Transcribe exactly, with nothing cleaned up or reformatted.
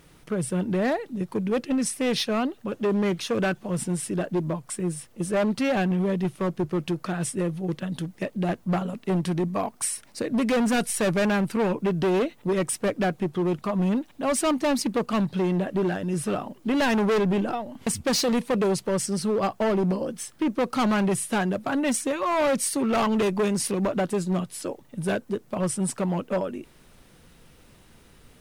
present there. They could do it in the station, but they make sure that person see that the box is, is empty and ready for people to cast their vote and to get that ballot into the box. So it begins at seven, and throughout the day, we expect that people will come in. Now, sometimes people complain that the line is long. The line will be long, especially for those persons who are early birds. People come and they stand up and they say, oh, it's too long, they're going slow, but that is not so. It's that the persons come out early.